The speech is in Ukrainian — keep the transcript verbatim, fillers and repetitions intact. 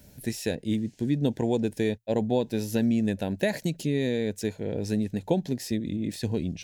і, відповідно, проводити роботи з заміни там техніки, цих зенітних комплексів і всього іншого.